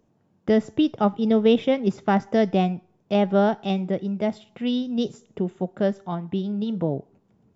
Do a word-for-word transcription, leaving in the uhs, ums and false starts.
the speed of innovation is faster than ever and the industry needs to focus on being nimble